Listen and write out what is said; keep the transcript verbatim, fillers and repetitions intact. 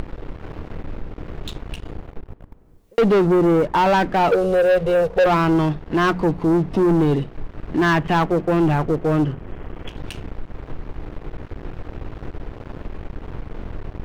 Edobere alaka unere dị mkpụrụ anọ n'akụkụ ukwu unere na-acha akwụkwọ ndụ akwụkwọ ndụ.